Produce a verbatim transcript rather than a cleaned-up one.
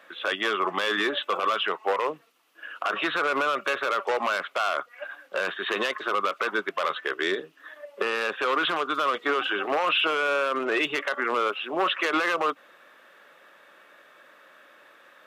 της Αγίας Ρουμέλης, στο θαλάσσιο χώρο. Αρχίσαμε με έναν τέσσερα κόμμα επτά ε, στις εννιά και σαράντα πέντε την Παρασκευή. Ε, θεωρήσαμε ότι ήταν ο κύριος σεισμός, ε, είχε κάποιους μετασεισμούς και λέγαμε ότι